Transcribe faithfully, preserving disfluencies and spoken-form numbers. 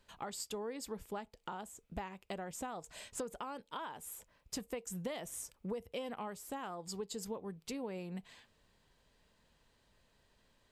Our stories reflect us back at ourselves. So it's on us to fix this within ourselves, which is what we're doing